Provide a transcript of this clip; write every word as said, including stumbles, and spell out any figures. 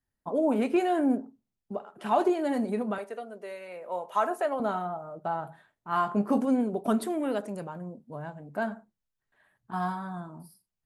오, 얘기는, 마- 가우디는 이름 많이 들었는데, 어, 바르셀로나가, 아, 그럼 그분 뭐 건축물 같은 게 많은 거야, 그러니까? 아,